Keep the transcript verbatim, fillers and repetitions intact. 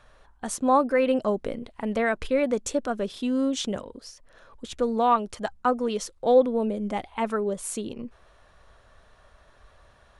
A small grating opened, and there appeared the tip of a huge nose, which belonged to the ugliest old woman that ever was seen.